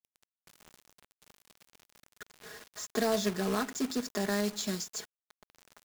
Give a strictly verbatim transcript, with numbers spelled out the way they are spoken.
стражи галактики вторая часть